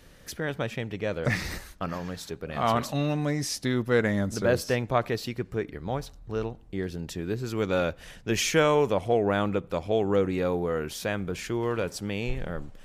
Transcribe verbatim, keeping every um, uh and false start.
Experience my shame together on Only Stupid Answers. On Only Stupid Answers. The best dang podcast you could put your moist little ears into. This is where the, the show, the whole roundup, the whole rodeo, where Sam Bashir, that's me, or